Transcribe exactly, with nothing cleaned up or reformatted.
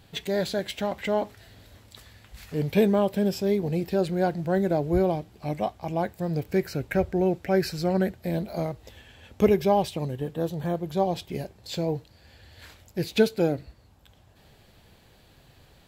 Gas X Chop Shop in ten mile, Tennessee. When he tells me I can bring it, I will. I, I'd, I'd like for him to fix a couple little places on it and uh, put exhaust on it. It doesn't have exhaust yet. So it's just a